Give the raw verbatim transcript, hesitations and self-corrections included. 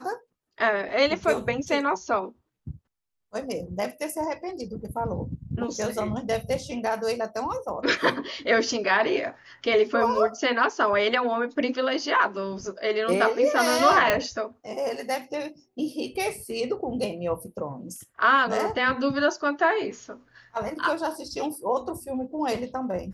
É, ele Porque foi eu, bem sem noção. Foi mesmo. Deve ter se arrependido do que falou. Não Porque sei. Os homens devem ter xingado ele até umas horas. Eu xingaria. Que ele foi oh. muito sem noção. Ele é um homem privilegiado. Ele não ele tá pensando é. no resto. Ele deve ter enriquecido com Game of Thrones. Ah, né? Não tenho dúvidas quanto a isso. Além de que ah. eu já assisti um outro filme com ele também.